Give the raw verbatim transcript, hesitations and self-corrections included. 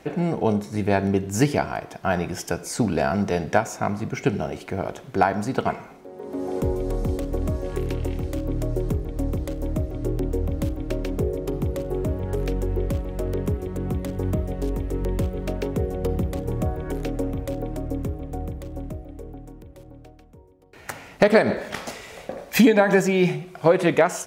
Und Sie werden mit Sicherheit einiges dazulernen, denn das haben Sie bestimmt noch nicht gehört. Bleiben Sie dran. Herr Klemm, vielen Dank, dass Sie heute Gast